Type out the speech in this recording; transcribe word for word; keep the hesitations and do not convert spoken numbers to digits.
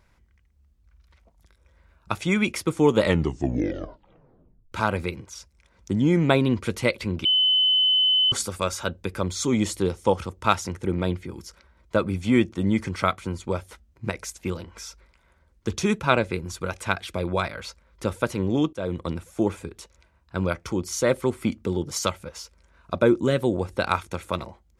A few weeks before the end of the war, Parivents, the new mining protecting gate. Most of us had become so used to the thought of passing through minefields that we viewed the new contraptions with mixed feelings. The two paravanes were attached by wires to a fitting low down on the forefoot and were towed several feet below the surface, about level with the after funnel,